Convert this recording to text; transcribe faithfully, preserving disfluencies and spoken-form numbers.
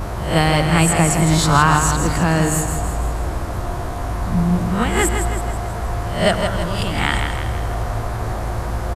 the nice guys finish last, because what is that we're looking at?